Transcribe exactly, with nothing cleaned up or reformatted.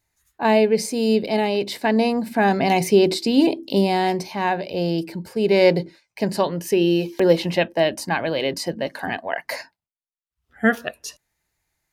I receive N I H funding from N I C H D and have a completed consultancy relationship that's not related to the current work. Perfect.